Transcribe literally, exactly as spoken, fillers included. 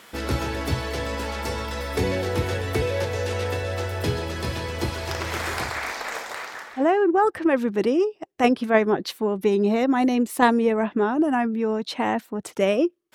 Hello and welcome everybody. Thank you very much for being here. My name's Samia Rahman and I'm your chair for today.